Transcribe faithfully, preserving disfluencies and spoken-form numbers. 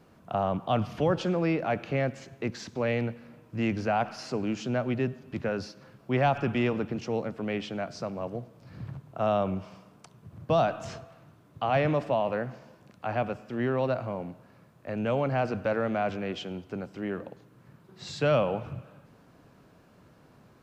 Um, unfortunately, I can't explain the exact solution that we did because we have to be able to control information at some level. Um, but I am a father. I have a three-year-old at home, and no one has a better imagination than a three-year-old. So